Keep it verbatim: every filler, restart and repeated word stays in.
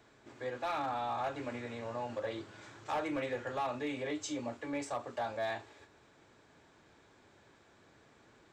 பேர் தான் ஆதி மனிதனின் உணவு முறை. ஆதி மனிதர்கள்லாம் வந்து இறைச்சியை மட்டுமே சாப்பிட்டாங்க.